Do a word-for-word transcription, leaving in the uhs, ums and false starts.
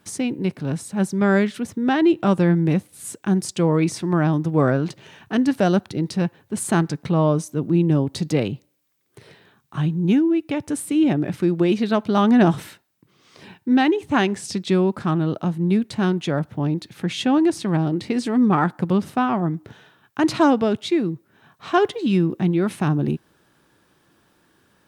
Saint Nicholas has merged with many other myths and stories from around the world and developed into the Santa Claus that we know today. I knew we'd get to see him if we waited up long enough. Many thanks to Joe O'Connell of Newtown Jerpoint for showing us around his remarkable farm. And how about you? How do you and your family